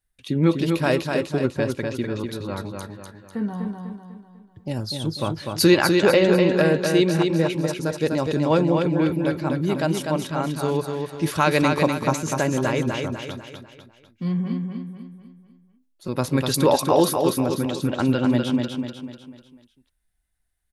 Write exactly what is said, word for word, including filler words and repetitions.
Die Möglichkeit, halt Vogelperspektive sozusagen. Genau. Ja, super. Zu den aktuellen äh, Themen haben wir ja schon was gesagt. Wir hatten ja auch den Neumond im Löwen, da kam mir ganz spontan so die Frage in den Kopf, was ist deine Leidenschaft? Mhm. So, was möchtest du auch ausdrücken, was möchtest du mit anderen Menschen?